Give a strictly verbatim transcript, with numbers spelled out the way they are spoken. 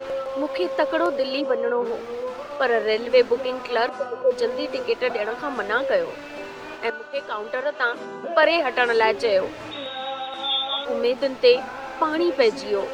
मूंखे तकड़ो दिल्ली वञणो हो, पर रेलवे बुकिंग क्लर्क मूंखे जल्दी टिकट ॾियण खां मना कयो ऐं मूंखे काउंटर तां परे हटण लाइ चयो। उमेदुनि ते पाणी पइजी वियो।